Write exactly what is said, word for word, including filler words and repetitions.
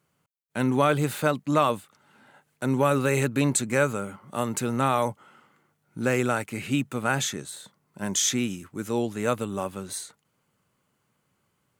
And while he felt love, and while they had been together until now, lay like a heap of ashes, and she with all the other lovers.